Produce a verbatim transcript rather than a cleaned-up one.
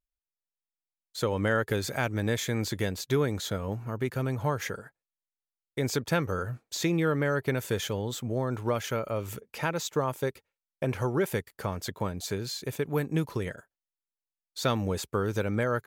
So America's admonitions against doing so are becoming harsher. In September, senior American officials warned Russia of catastrophic and horrific consequences if it went nuclear. Some whisper that America